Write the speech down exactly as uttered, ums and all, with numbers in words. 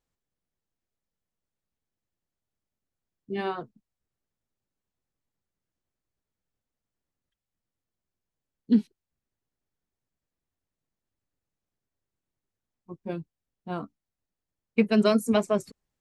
Ja, okay. Ja. Gibt ansonsten was, was